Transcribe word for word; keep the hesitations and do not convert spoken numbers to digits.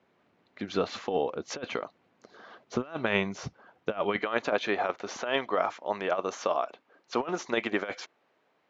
gives us four, et cetera. So that means that we're going to actually have the same graph on the other side. So when it's negative x